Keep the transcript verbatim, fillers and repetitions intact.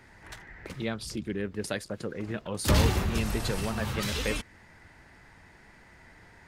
Yeah, I'm secretive, just like Special Agent. Also, me and bitch at one night in the face.